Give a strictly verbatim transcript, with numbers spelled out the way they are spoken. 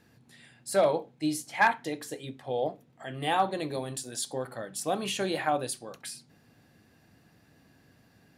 So these tactics that you pull are now going to go into the scorecard. So let me show you how this works.